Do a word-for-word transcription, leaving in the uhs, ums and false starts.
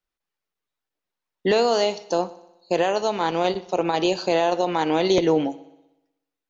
Luego de esto, Gerardo Manuel formaría Gerardo Manuel y el Humo.